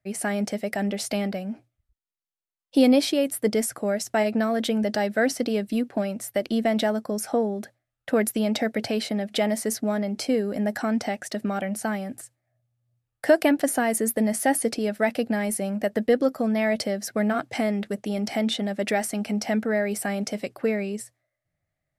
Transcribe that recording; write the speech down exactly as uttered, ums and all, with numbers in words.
scientific understanding. He initiates the discourse by acknowledging the diversity of viewpoints that evangelicals hold towards the interpretation of Genesis one and two in the context of modern science. Cook emphasizes the necessity of recognizing that the biblical narratives were not penned with the intention of addressing contemporary scientific queries.